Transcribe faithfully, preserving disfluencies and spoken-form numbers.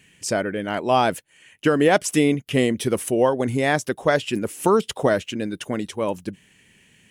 Saturday Night Live. Jeremy Epstein came to the fore when he asked a question, the first question in the twenty twelve debate.